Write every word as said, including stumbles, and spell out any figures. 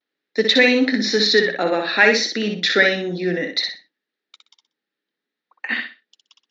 The train consisted of a high-speed train unit.